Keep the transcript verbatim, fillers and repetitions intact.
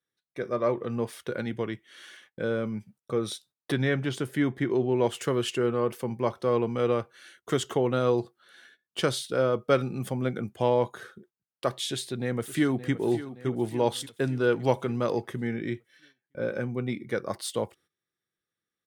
get that out enough to anybody. Um, because to name just a few people, we lost Trevor Sternard from Black Dial Murder, Chris Cornell, Chester uh, Bennington from Linkin Park. That's just to name a just few name people a few, who we've lost in the rock and metal community, uh, and we need to get that stopped.